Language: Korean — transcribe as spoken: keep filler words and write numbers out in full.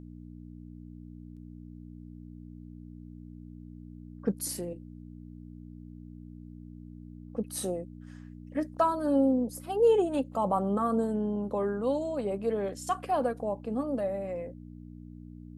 그치. 그치. 일단은 생일이니까 만나는 걸로 얘기를 시작해야 될 것 같긴 한데,